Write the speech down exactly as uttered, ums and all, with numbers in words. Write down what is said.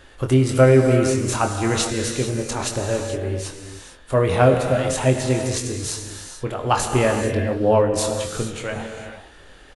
For these very reasons had Eurystheus given the task to Hercules, for he hoped that his hated existence would at last be ended in a war in such a country.